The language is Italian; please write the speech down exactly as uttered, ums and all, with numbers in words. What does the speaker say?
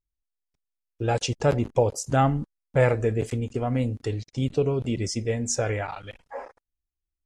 La città di Potsdam perde definitivamente il titolo di residenza reale.